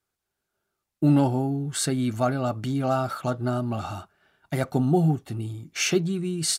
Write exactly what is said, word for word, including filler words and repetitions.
U nohou se jí valila bílá chladná mlha a jako mohutný, šedivý